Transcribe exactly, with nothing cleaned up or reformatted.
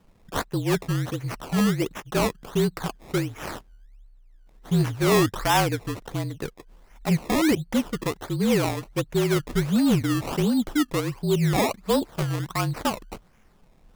the workings of his candidate's dark, clear-cut face. He was very proud of his candidate, and found it difficult to realize that there were presumably sane people who would not vote for him on sight.